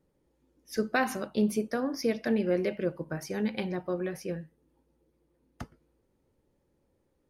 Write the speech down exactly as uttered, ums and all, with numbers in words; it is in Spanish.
Su paso incitó un cierto nivel de preocupación en la población.